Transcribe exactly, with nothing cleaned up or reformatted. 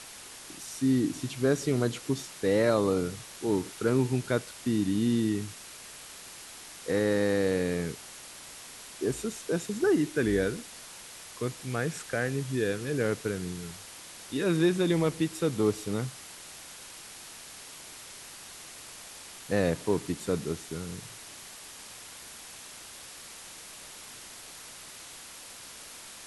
Se, se tivessem uma de costela, pô, frango com catupiry, é... essas, essas daí, tá ligado? Quanto mais carne vier, melhor pra mim, mano. E às vezes ali uma pizza doce, né? É, pô, pizza doce. Né?